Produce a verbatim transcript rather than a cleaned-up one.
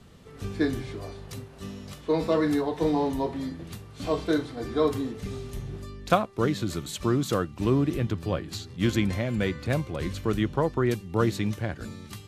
チェンジします。その度に音の伸び、サステンスが非常にいい。Top braces of spruce are glued into place using handmade templates for the appropriate bracing pattern.